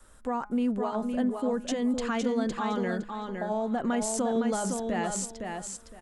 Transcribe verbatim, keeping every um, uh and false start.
brought me wealth and fortune, title and honor, all that my soul loves best.